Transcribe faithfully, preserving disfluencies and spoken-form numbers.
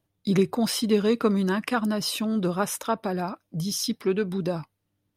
Il est considéré comme une incarnation de Rastrapala, disciple de Bouddha.